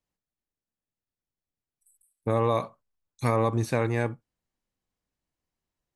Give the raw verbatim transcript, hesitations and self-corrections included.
Kalau kalau misalnya